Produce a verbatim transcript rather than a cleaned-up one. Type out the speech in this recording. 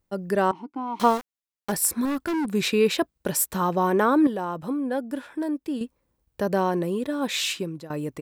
ग्राहकाः अस्माकं विशेषप्रस्तावानां लाभं न गृह्णन्ति तदा नैराश्यं जायते।